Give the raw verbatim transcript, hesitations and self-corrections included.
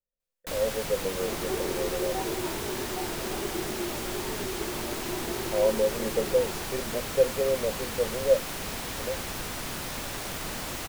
ऐसे कर लेंगे और मैं भी निकलता हूँ, फिर बुक करके मैं मैसेज कर दूँगा, है ना।